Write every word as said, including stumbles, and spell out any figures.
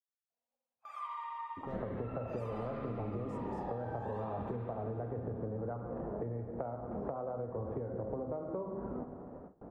Claro, que esta sea verdad, pero también toda esta programación paralela que se celebra en esta sala de conciertos. Por lo tanto,